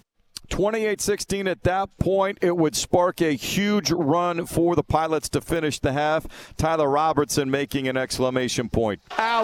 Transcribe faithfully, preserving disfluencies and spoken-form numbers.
twenty-eight sixteen at that point. It would spark a huge run for the Pilots to finish the half. Tyler Robertson making an exclamation point. Out.